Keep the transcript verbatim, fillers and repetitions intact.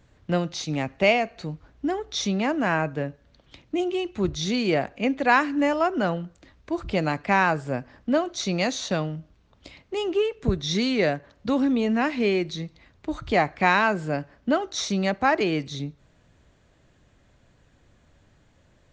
Não tinha teto, não tinha nada. Ninguém podia entrar nela não, porque na casa não tinha chão. Ninguém podia dormir na rede, porque a casa não tinha parede.